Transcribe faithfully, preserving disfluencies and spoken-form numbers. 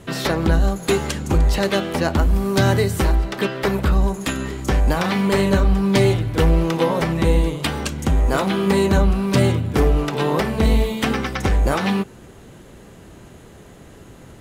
Sang nabi magchadap sa angare sakapun ko Namme namme tungbone Namme namme tungbone Namme